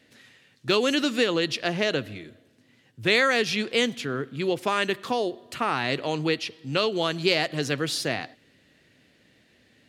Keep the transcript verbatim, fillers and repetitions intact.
Go into the village ahead of you. There as you enter, you will find a colt tied on which no one yet has ever sat.